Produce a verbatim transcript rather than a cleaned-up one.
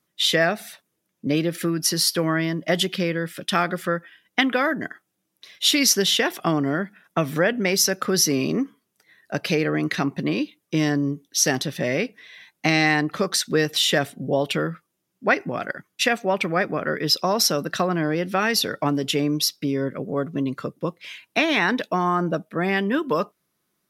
chef, native foods historian, educator, photographer, and gardener. She's the chef owner of Red Mesa Cuisine, a catering company in Santa Fe, and cooks with Chef Walter Whitewater. Chef Walter Whitewater is also the culinary advisor on the James Beard award-winning cookbook and on the brand new book,